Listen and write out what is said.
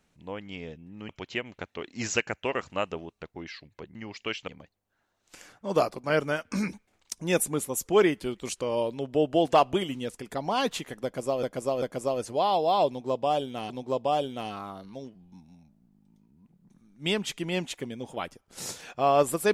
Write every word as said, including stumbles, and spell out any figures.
но не, ну, по тем, которые, из-за которых надо вот такой шум. Не уж точно понимать. Ну да, тут, наверное, нет смысла спорить, то, что, ну, бол-бол, да, были несколько матчей, когда казалось, казалось, казалось, вау, вау, ну, глобально, ну, глобально, ну, мемчики мемчиками, ну, хватит. А, зацеп...